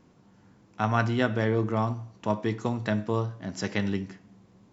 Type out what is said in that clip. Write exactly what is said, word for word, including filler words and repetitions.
Ahmadiyya Burial Ground Tua Pek Kong Temple and Second Link